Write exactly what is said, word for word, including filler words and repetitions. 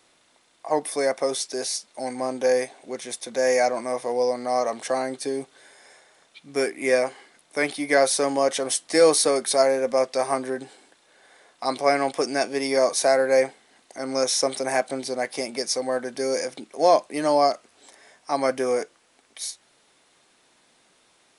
hopefully I post this on Monday, which is today. I don't know if I will or not. I'm trying to. But yeah, thank you guys so much. I'm still so excited about the one hundred. I'm planning on putting that video out Saturday, unless something happens and I can't get somewhere to do it. If well, you know what? I'm going to do it